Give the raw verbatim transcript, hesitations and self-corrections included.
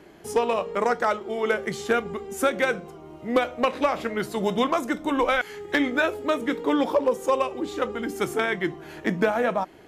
الصلاة الركعة الأولى الشاب سجد ما, ما طلعش من السجود والمسجد كله قاعد، الناس مسجد كله خلص صلاة والشاب لسه ساجد. الداعية بعد